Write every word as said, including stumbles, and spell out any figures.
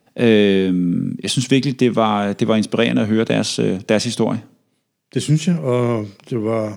Øh, jeg synes virkelig, det var, det var inspirerende at høre deres, deres historie. Det synes jeg, og det var